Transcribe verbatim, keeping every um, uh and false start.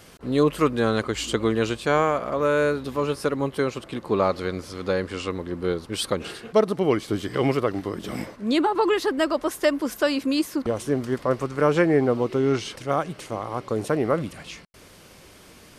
Nie utrudnia jakoś szczególnie życia, ale dworzec remontują już od kilku lat, więc wydaje mi się, że mogliby już skończyć. Bardzo powoli się to dzieje, może tak bym powiedział. Nie ma w ogóle żadnego postępu, stoi w miejscu. Ja jestem, wie pan, pod wrażeniem, no bo to już trwa i trwa, a końca nie ma widać.